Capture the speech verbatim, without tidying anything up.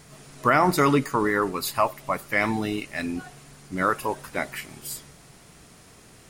Brown's early career was helped by family and marital connections.